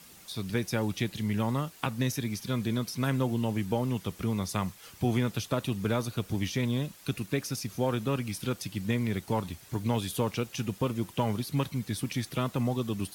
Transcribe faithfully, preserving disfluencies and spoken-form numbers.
с две цяло и четири милиона, а днес е регистриран денят с най-много нови болни от април насам. Половината щати отбелязаха повишение, като Тексас и Флорида регистрират всекидневни рекорди. Прогнози сочат, че до първи октомври смъртните случаи в страната могат да достигнат